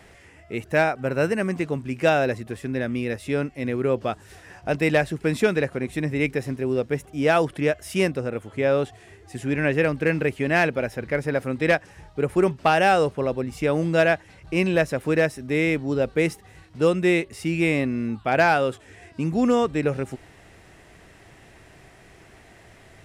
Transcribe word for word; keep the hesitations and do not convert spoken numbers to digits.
Está verdaderamente complicada la situación de la migración en Europa. Ante la suspensión de las conexiones directas entre Budapest y Austria, cientos de refugiados se subieron ayer a un tren regional para acercarse a la frontera, pero fueron parados por la policía húngara en las afueras de Budapest, donde siguen parados. Ninguno de los refugiados